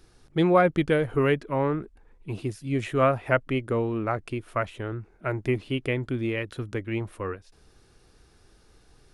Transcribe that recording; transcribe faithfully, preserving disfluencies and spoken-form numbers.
Meanwhile, Peter hurried on in his usual happy-go-lucky fashion until he came to the edge of the Green Forest.